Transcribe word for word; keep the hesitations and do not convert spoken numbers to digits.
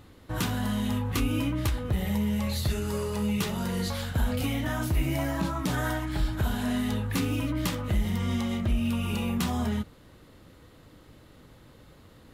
I'd be next to yours. I cannot feel my heartbeat anymore.